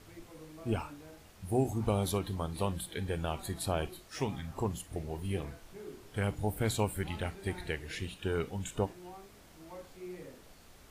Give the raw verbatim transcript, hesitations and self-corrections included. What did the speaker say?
Ja, worüber sollte man sonst in der Nazizeit schon in Kunst promovieren? Der Professor für Didaktik der Geschichte und Dok